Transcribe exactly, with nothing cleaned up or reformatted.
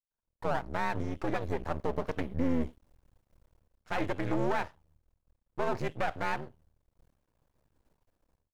ก่อนหน้านี้ก็ยังเห็นทำตัวปกติดีใครจะไปรู้ว่าว่าเขาคิดแบบนั้น